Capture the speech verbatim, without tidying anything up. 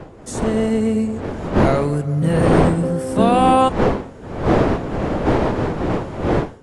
Say I would never fall.